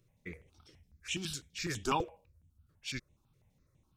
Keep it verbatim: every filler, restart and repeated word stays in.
She's she's dope. She